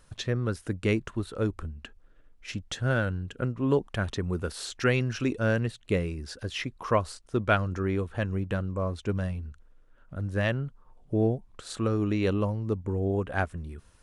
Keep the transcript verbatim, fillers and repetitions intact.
at him as the gate was opened. She turned and looked at him with a strangely earnest gaze as she crossed the boundary of Henry Dunbar's domain, and then walked slowly along the broad avenue.